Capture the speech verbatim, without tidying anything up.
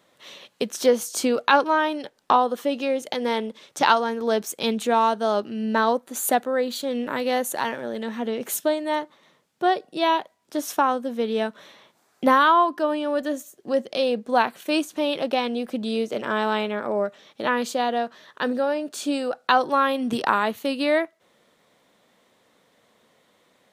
It's just to outline all the figures and then to outline the lips and draw the mouth separation, I guess. I don't really know how to explain that. But yeah, just follow the video. Now going in with this with a black face paint, again you could use an eyeliner or an eyeshadow. I'm going to outline the eye figure.